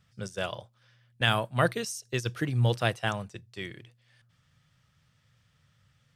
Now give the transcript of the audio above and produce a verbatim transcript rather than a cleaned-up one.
Mazel. Now, Marcus is a pretty multi-talented dude.